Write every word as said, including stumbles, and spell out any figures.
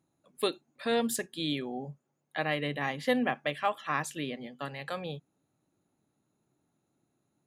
ฝึกเพิ่มสกิลอะไรใด ๆ เช่น แบบไปเข้าคลาสเรียน อย่างตอนเนี้ยก็มี